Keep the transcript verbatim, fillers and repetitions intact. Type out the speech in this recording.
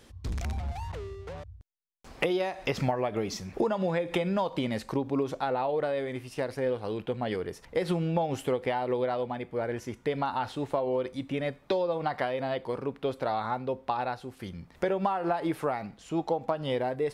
Ella es Marla Grayson, una mujer que no tiene escrúpulos a la hora de beneficiarse de los adultos mayores. Es un monstruo que ha logrado manipular el sistema a su favor y tiene toda una cadena de corruptos trabajando para su fin. Pero Marla y Fran, su compañera,